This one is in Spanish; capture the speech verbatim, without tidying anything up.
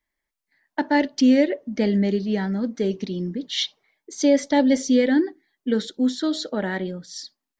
A partir del meridiano de Greenwich se establecieron los usos horarios.